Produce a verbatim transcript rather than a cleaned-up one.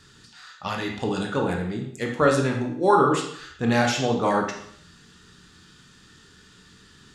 on a political enemy, a president who orders the National Guard